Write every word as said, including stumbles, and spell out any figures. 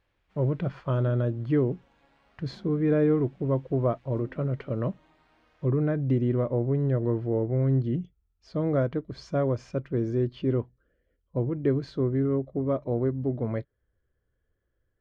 obutafaanana jjo tusuubirayo olukubakuba olutonotono olunaddirirwa obunnyogovu obungi so ng'ate ku ssaawa ssatu ez'ekiro obudde busuubirwa okuba obw'ebbugumu.